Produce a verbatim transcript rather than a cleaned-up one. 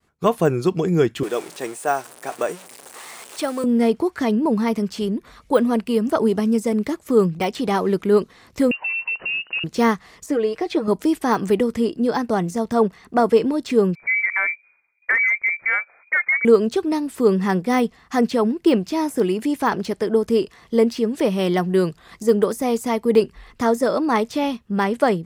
góp phần giúp mỗi người chủ động tránh xa cạm bẫy. Chào mừng ngày Quốc khánh mùng hai tháng chín, quận Hoàn Kiếm và Ủy ban nhân dân các phường đã chỉ đạo lực lượng thường kiểm tra, xử lý các trường hợp vi phạm về đô thị như an toàn giao thông, bảo vệ môi trường. Lượng chức năng phường Hàng Gai, Hàng Trống kiểm tra xử lý vi phạm trật tự đô thị, lấn chiếm vỉa hè lòng đường, dừng đỗ xe sai quy định, tháo dỡ mái che, mái vẩy,